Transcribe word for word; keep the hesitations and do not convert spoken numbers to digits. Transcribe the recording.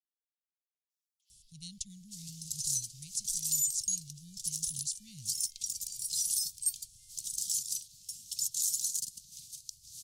He then turned around and, to my great surprise, explained the whole thing to his friend.